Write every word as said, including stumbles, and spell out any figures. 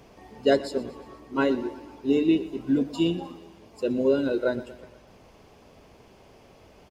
Jackson, Miley, Lily y Blue Jean se mudan al rancho.